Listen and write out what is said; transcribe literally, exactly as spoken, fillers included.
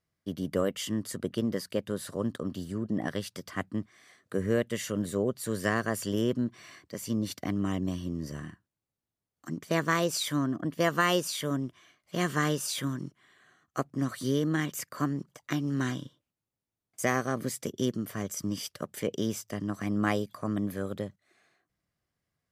die die Deutschen zu Beginn des Ghettos rund um die Juden errichtet hatten, gehörte schon so zu Sarahs Leben, dass sie nicht einmal mehr hinsah. Und wer weiß schon, und wer weiß schon, wer weiß schon, ob noch jemals kommt ein Mai. Sarah wusste ebenfalls nicht, ob für Esther noch ein Mai kommen würde.